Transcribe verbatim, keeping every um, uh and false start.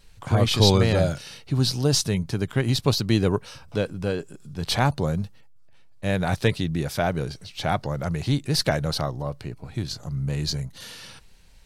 gracious cool man. He was listening to the. He's supposed to be the the the the chaplain, and I think he'd be a fabulous chaplain. I mean, he this guy knows how to love people. He was amazing.